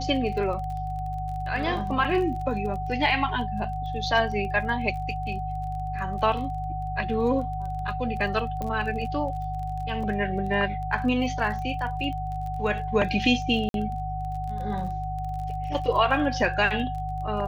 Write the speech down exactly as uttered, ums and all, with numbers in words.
terusin gitu loh. Soalnya kemarin bagi waktunya emang agak susah sih karena hektik di kantor. Aduh, aku di kantor kemarin itu yang benar-benar administrasi tapi buat dua divisi. Mm-hmm. Jadi satu orang ngerjakan uh,